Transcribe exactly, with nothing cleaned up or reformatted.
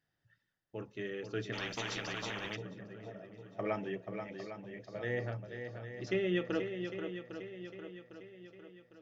porque estoy siendo hablando yo, hablando yo, hablando yo, pareja. Y sí, yo creo que, yo creo, yo creo, yo creo, yo creo, yo creo.